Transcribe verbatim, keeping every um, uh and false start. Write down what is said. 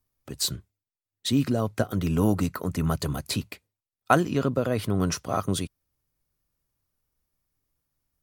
Bützen. Sie glaubte an die Logik und die Mathematik. All ihre Berechnungen sprachen sich